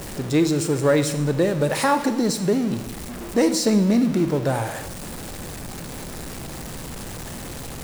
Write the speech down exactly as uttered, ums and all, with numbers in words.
that Jesus was raised from the dead. But how could this be? They'd seen many people die.